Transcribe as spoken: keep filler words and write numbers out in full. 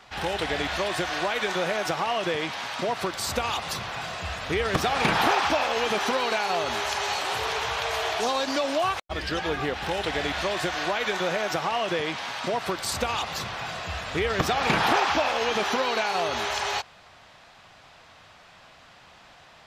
Probing, and he throws it right into the hands of Holiday. Horford stopped. Here is Antetokounmpo with a throwdown. Well, in Milwaukee, out of dribbling here, probing, and he throws it right into the hands of Holiday. Horford stopped. Here is Antetokounmpo with a throwdown.